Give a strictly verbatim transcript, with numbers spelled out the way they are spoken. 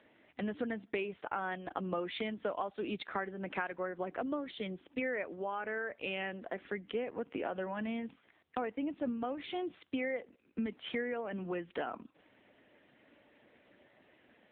And this one is based on emotion. So also each card is in the category of like emotion, spirit, water, and I forget what the other one is. Oh, I think it's emotion, spirit, material, and wisdom.